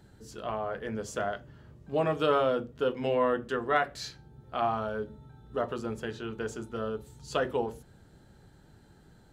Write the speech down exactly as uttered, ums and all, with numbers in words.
uh, in the set. One of the, the more direct uh, representation of this is the cycle